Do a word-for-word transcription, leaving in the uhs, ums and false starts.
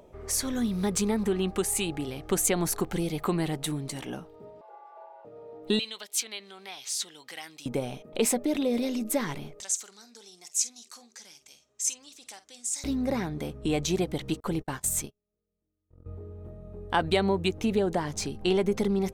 Solo immaginando l'impossibile possiamo scoprire come raggiungerlo. L'innovazione non è solo grandi idee, è saperle realizzare, trasformandole in azioni concrete. Significa pensare in grande e agire per piccoli passi. Abbiamo obiettivi audaci e la determinazione